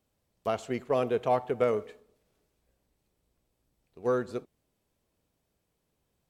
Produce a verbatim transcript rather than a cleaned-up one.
Last week, Rhonda talked about the words that